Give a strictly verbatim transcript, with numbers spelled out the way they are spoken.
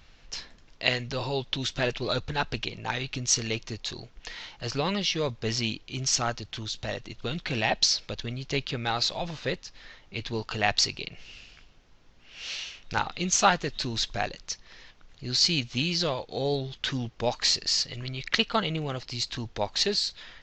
and the whole tools palette will open up again. Now you can select the tool. As long as you are busy inside the tools palette, it won't collapse, but when you take your mouse off of it, it will collapse again. Now inside the tools palette, you'll see these are all tool boxes, and when you click on any one of these tool boxes,